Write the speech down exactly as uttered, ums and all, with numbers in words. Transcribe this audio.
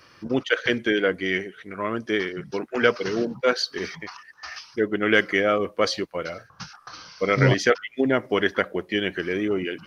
mucha gente de la que normalmente formula preguntas, eh, creo que no le ha quedado espacio para, para realizar ninguna por estas cuestiones que le digo y el,